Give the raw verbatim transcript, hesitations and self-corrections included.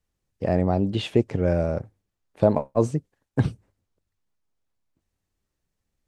يعني ما عنديش فكرة. فاهم قصدي؟